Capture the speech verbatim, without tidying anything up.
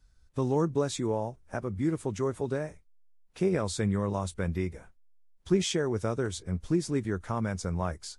The Lord bless you all, have a beautiful joyful day. Que el Señor los bendiga. Please share with others and please leave your comments and likes.